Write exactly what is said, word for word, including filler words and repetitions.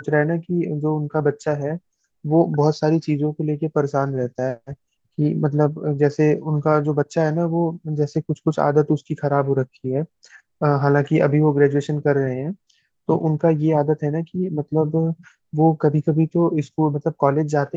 रहा है ना कि जो उनका बच्चा है वो बहुत सारी चीजों को लेके परेशान रहता है। कि मतलब जैसे उनका जो बच्चा है ना वो जैसे कुछ कुछ आदत उसकी खराब हो रखी है। अ, हालांकि अभी वो ग्रेजुएशन कर रहे हैं। तो उनका ये आदत है ना कि मतलब वो कभी कभी तो स्कूल मतलब कॉलेज जाते